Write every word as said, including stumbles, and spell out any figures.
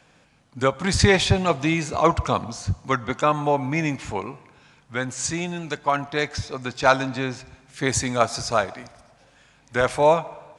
The appreciation of these outcomes would become more meaningful when seen in the context of the challenges facing our society. Therefore,